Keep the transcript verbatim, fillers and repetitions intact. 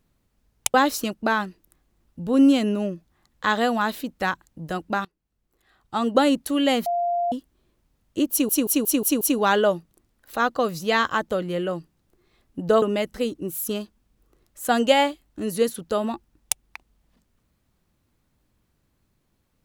Afin-kpa bunienu are wafita donkpa ongbon itule itiwalo fakovia atolielo dométrie nsien sange nzue sutomo